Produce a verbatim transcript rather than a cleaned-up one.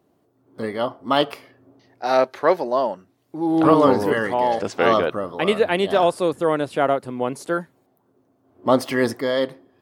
There you go. Mike? Uh, Provolone. Ooh, Provolone is very call. good. That's very good. Provolone. I need to, I need yeah. to also throw in a shout out to Munster. Munster is good.